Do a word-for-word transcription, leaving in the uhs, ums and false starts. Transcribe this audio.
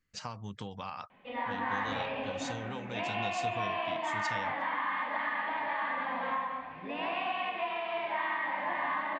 差不多吧。美国的有时候肉类真的是会比蔬菜要贵。